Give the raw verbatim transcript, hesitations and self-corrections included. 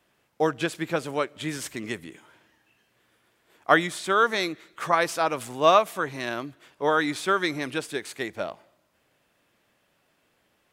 or just because of what Jesus can give you? Are you serving Christ out of love for him, or are you serving him just to escape hell?